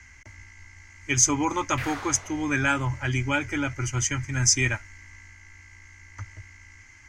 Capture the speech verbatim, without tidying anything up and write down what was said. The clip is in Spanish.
El soborno tampoco estuvo de lado, al igual que la persuasión financiera.